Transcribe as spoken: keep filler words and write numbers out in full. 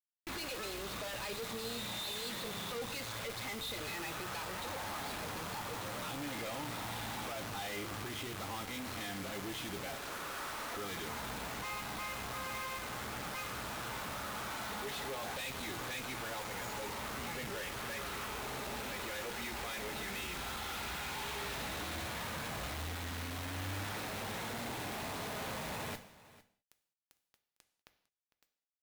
I think it means, but I just need, I need some focused attention, and I think that would do it for me. I think that would do it. I'm going to go, but I appreciate the honking, and I wish you the best. Really do. Wish you well. Thank you. Thank you for helping us. You've been great. Thank you. Thank you. I hope you find what you need.